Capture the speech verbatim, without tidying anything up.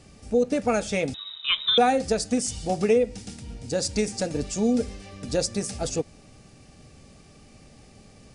પોતે પણ હશે. Justice Bobde, justice Chandrachud, justice Ashok